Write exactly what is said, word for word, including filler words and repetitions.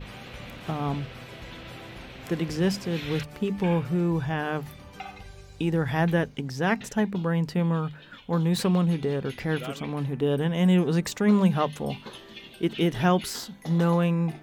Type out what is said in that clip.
um, that existed with people who have either had that exact type of brain tumor or knew someone who did or cared for someone who did, and, and it was extremely helpful. It, it helps knowing